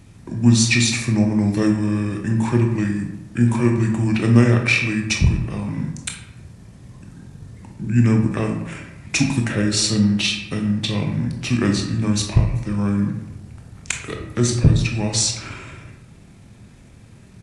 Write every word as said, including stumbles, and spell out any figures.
was just phenomenal. They were incredibly, incredibly good, and they actually took it, um, you know, uh, took the case and and um, took as you know as part of their own, as opposed to us.